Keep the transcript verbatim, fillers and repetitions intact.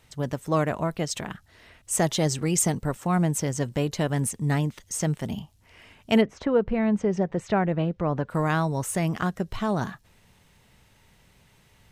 with the Florida Orchestra, such as recent performances of Beethoven's Ninth Symphony. In its two appearances at the start of April, the chorale will sing a cappella.